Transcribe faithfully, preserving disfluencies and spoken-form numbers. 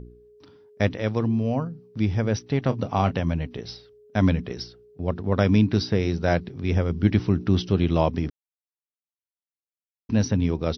At Evermore, we have a state-of-the-art amenities. Amenities. What what I mean to say is that we have a beautiful two-story lobby, fitness and yoga